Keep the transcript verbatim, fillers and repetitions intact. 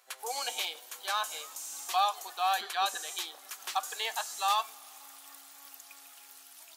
कौन है क्या है बाखुदा याद नहीं, अपने असलाफ